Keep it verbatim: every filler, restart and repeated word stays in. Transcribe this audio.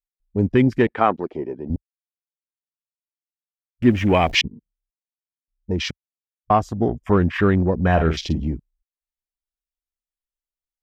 when things get complicated and gives you options, they should be possible for ensuring what matters to you.